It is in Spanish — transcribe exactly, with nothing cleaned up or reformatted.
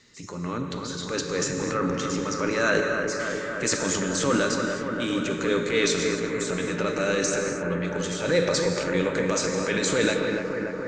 ¿no? Entonces pues puedes encontrar muchísimas variedades que se consumen solas, y yo creo que eso es lo que justamente trata de destacar Colombia con sus arepas, contrario a lo que pasa con Venezuela,